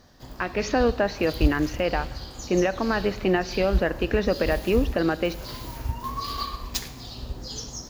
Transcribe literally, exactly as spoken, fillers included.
Aquesta dotació financera tindrà com a destinació els articles operatius del mateix